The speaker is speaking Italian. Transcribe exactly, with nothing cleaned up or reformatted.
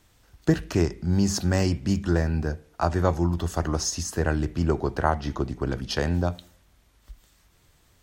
Perché miss May Bigland aveva voluto farlo assistere all'epilogo tragico di quella vicenda?